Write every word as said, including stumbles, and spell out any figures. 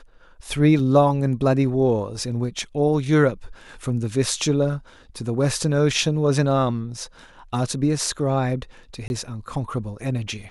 Three long and bloody wars, in which all Europe, from the Vistula to the Western Ocean, was in arms, are to be ascribed to his unconquerable energy.